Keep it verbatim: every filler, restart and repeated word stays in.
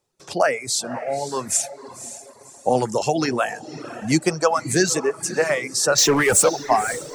place in all of all of the Holy Land. You can go and visit it today, Caesarea Philippi.